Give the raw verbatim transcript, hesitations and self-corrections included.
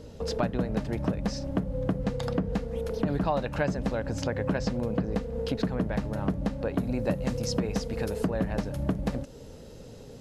It's by doing the three clicks. And we call it a crescent flare because it's like a crescent moon because it keeps coming back around. But you leave that empty space because a flare has a